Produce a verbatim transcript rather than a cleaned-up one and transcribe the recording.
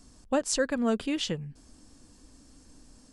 What circumlocution?